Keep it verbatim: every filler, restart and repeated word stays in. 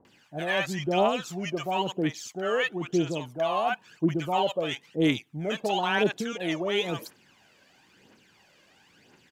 And, and as he does, we develop a spirit which is of God. We develop a, a mental attitude, a way of